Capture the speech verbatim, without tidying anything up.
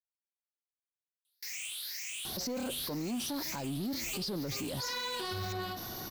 Ser comienza a vivir qué son los días.